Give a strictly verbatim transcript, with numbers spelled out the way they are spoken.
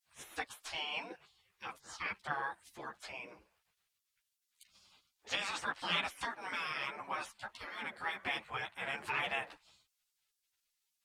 sixteen of chapter fourteen. Jesus replied, a certain man was preparing a great banquet and invited